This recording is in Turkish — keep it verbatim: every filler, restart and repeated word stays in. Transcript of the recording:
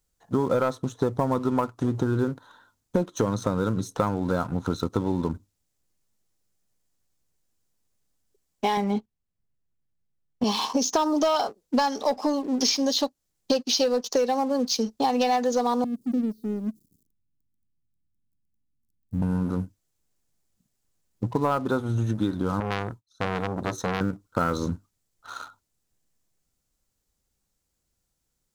Bu Erasmus'ta yapamadığım aktivitelerin pek çoğunu sanırım İstanbul'da yapma fırsatı buldum. Yani eh, İstanbul'da ben okul dışında çok pek bir şey vakit ayıramadığım için yani genelde zamanımı okulda geçiriyorum. Anladım. Bu kulağa biraz üzücü geliyor ama sanırım bu da senin tarzın.